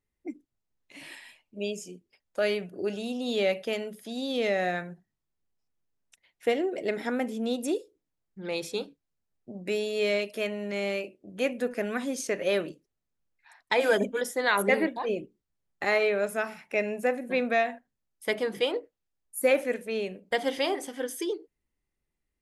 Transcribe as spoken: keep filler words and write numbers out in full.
ماشي. طيب قوليلي، كان في آه، فيلم لمحمد هنيدي. ماشي. بي كان آه، جده كان محي الشرقاوي. ايوه، ده فول الصين العظيم سافر صح. فين؟ ايوه صح، كان سافر صح. فين بقى؟ ساكن فين؟ سافر فين؟ سافر فين؟ سافر الصين.